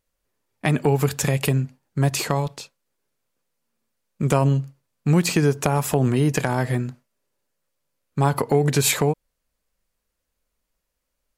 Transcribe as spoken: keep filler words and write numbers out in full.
en overtrekken met goud. Dan moet je de tafel meedragen. Maak ook de schoot